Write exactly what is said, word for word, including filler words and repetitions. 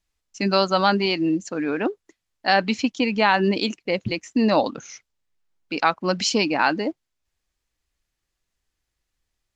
Şimdi o zaman diğerini soruyorum. Ee, bir fikir geldiğinde ilk refleksin ne olur? Bir aklına bir şey geldi.